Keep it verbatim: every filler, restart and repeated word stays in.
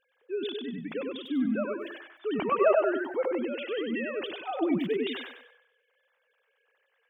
This city becomes too dark, so you are equipping a train here. How we face.